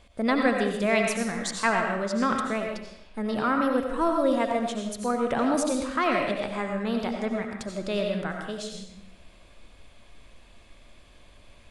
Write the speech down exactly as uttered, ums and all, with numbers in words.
The number of these daring swimmers, however, was not great, and the army would probably have been transported almost entire if it had remained at Limerick till the day of embarkation.